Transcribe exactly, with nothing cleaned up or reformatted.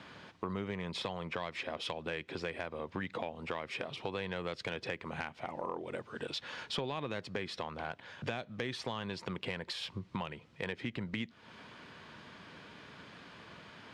removing and installing drive shafts all day because they have a recall on drive shafts. Well, they know that's going to take them a half hour or whatever it is. So a lot of that's based on that. That baseline is the mechanic's money. And if he can beat